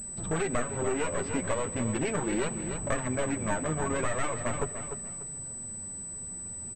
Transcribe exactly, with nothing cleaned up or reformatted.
थोड़ी बंद हो गई है, उसकी कवर थीम ग्रीन हो गई है और हमने अभी नॉर्मल मोड में डाला, उसमें आपको